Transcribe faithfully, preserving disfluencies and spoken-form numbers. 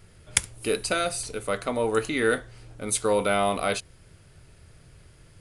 Git test. If I come over here and scroll down, I